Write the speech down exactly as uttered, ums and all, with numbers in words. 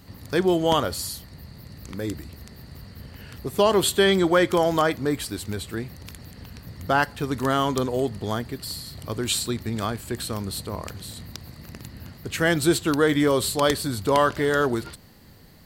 They will want us. Maybe. The thought of staying awake all night makes this mystery. Back to the ground on old blankets, others sleeping, I fix on the stars. The transistor radio slices dark air with